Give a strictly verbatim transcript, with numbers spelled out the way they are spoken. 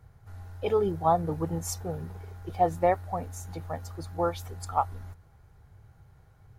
Italy won the wooden spoon because their points difference was worse than Scotland.